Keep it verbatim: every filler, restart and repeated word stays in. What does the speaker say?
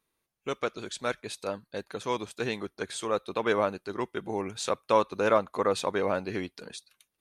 Lõpetuseks märkis ta, et ka soodustehinguteks suletud abivahendite grupi puhul saab taotleda erandkorras abivahendi hüvitamist.